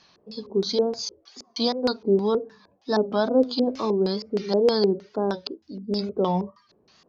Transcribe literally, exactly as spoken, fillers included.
ejecución, siendo Tibur la parroquia o vecindario de Paddington.